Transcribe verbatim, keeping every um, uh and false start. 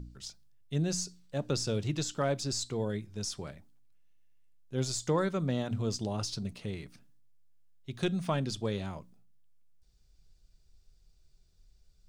In this episode, he describes his story this way. There's a story of a man who was lost in a cave. He couldn't find his way out.